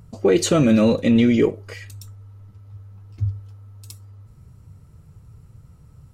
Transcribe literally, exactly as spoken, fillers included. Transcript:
Subway terminal in New York.